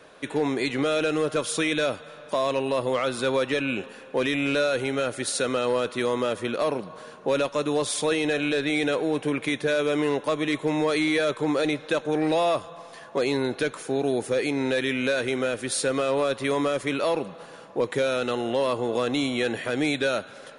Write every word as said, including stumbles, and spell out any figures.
إجمالا وتفصيلا. قال الله عز وجل: ولله ما في السماوات وما في الأرض ولقد وصينا الذين أوتوا الكتاب من قبلكم وإياكم أن اتقوا الله وإن تكفروا فإن لله ما في السماوات وما في الأرض وكان الله غنيا حميدا.